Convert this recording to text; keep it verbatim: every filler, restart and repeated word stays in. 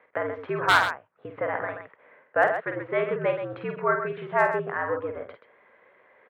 That is too high, he said at length, but for the sake of making two poor creatures happy, I will give it.